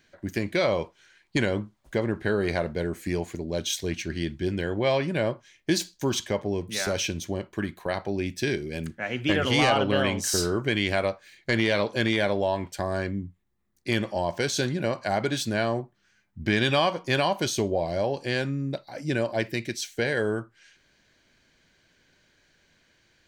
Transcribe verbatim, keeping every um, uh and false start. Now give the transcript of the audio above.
We think, oh, you know, Governor Perry had a better feel for the legislature. He had been there. Well, you know, his first couple of yeah. sessions went pretty crappily too, and, right, he, and he a had a learning bills. curve, and he had a and he had a, and he had a long time in office. And you know, Abbott has now been in off, in office a while, and you know, I think it's fair